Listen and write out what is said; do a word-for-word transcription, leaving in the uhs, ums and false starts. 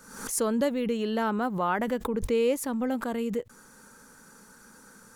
சொந்த வீடு இல்லாம வாடகை கொடுத்தே சம்பளம் கரையுது.